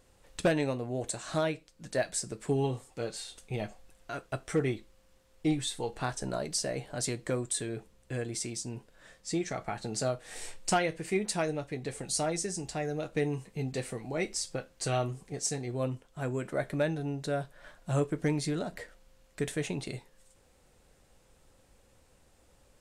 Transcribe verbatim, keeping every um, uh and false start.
depending on the water height, the depths of the pool, but you know, a, a pretty useful pattern, I'd say, as your go-to early season sea trout pattern. So tie up a few, tie them up in different sizes and tie them up in in different weights, but um, it's certainly one I would recommend, and uh, I hope it brings you luck. Good fishing to you.